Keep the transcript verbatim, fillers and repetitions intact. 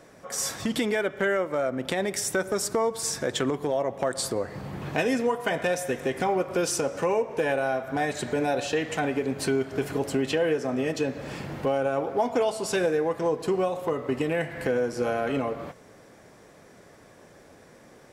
You can get a pair of uh, mechanics stethoscopes at your local auto parts store. And these work fantastic. They come with this uh, probe that I've managed to bend out of shape trying to get into difficult to reach areas on the engine. But uh, one could also say that they work a little too well for a beginner because, uh, you know,